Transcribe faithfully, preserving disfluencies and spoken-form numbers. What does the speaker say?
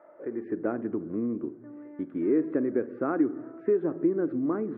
felicidade do mundo e que este aniversário seja apenas mais